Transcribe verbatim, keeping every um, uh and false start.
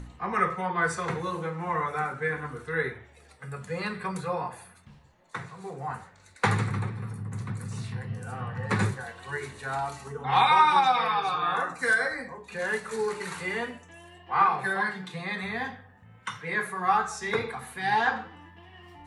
I'm gonna pour myself a little bit more on that band number three. And the band comes off. Number one. Let's check it out. Yeah, you got a great job. We don't ah, okay. Okay, cool looking can. Wow, okay. Funky can here. Beer for Art's sake, a fab.